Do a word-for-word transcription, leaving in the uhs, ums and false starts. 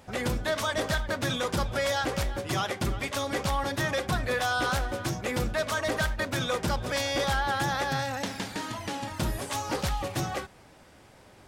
ਨੀ ਹੁੰਦੇ ਬੜੇ ਜੱਟ ਬਿੱਲੋ ਕੱਪਿਆ ਯਾਰੀ ਟੁੱਟੀ ਤੋਂ ਵੀ ਪਾਉਣ ਜਿਹੜੇ ਭੰਗੜਾ ਨੀ ਹੁੰਦੇ ਬੜੇ ਜੱਟ ਬਿੱਲੋ ਕੱਪਿਆ